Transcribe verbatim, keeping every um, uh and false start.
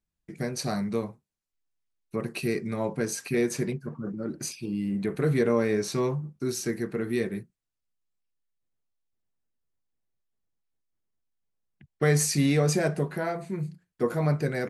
Estoy pensando, porque no, pues que ser incapaz de hablar. Sí, yo prefiero eso. ¿Usted qué prefiere? Pues sí, o sea, toca, hmm, toca mantener